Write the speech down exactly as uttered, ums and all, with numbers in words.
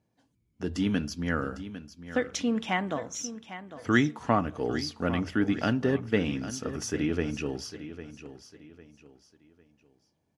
The Demon's Mirror. Thirteen Candles. Three chronicles running through the undead veins of the City of Angels.